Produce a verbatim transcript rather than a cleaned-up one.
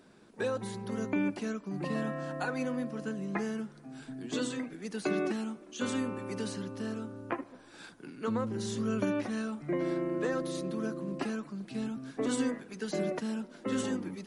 Veo tu cintura como quiero, como quiero. A mí no me importa el dinero. Yo soy un pibito certero, yo soy un pibito certero. No me apresuro al recreo. Veo tu cintura como quiero, como quiero. Yo soy un pibito certero, yo soy un pibito.